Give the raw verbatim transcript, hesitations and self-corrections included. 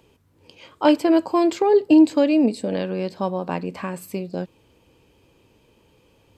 آیتم کنترل اینطوری میتونه روی تاب‌آوری تاثیر داره.